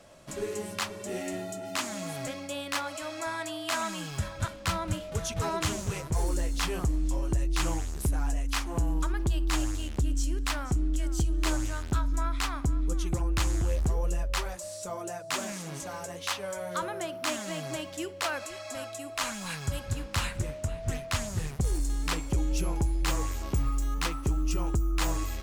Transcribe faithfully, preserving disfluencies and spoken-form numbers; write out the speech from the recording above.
Spending all your money on me, uh, on me. What you gonna do with all that junk, all that junk inside that trunk? I'ma get, get, get, get you drunk, get you little drunk off my hump. What you gonna do with all that breasts, all that breasts inside that shirt? I'ma make, make, make, make you work, make you work, make you work. Yeah. Make your junk work, make your junk work,